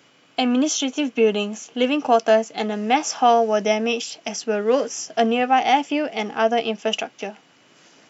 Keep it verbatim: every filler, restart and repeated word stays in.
administrative buildings living quarters and a mess hall were damaged as were roads a nearby airfield and other infrastructure